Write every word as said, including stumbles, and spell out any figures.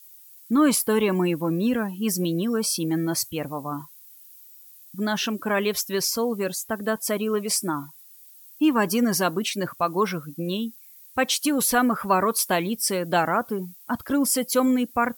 Но история моего мира изменилась именно с первого. В нашем королевстве Солверс тогда царила весна. И в один из обычных погожих дней, почти у самых ворот столицы Дораты, открылся темный портал,